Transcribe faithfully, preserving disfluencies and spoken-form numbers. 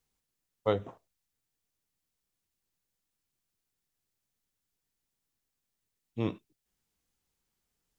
Ouais. Hmm.